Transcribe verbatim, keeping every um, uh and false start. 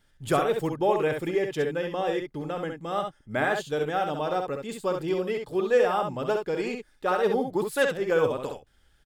જ્યારે ફૂટબોલ રેફરીએ ચેન્નઈમાં એક ટુર્નામેન્ટમાં મેચ દરમિયાન અમારા પ્રતિસ્પર્ધીઓની ખુલ્લેઆમ મદદ કરી ત્યારે હું ગુસ્સે થઈ ગયો હતો.